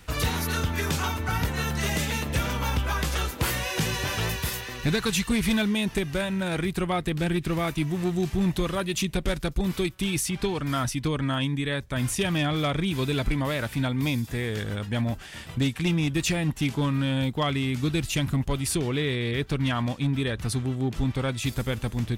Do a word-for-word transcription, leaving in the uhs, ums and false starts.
Ed eccoci qui finalmente, ben ritrovate, ben ritrovati, w w w punto radio città aperta punto i t. Si torna, si torna in diretta insieme all'arrivo della primavera, finalmente abbiamo dei climi decenti con i quali goderci anche un po' di sole e torniamo in diretta su w w w punto radio città aperta punto i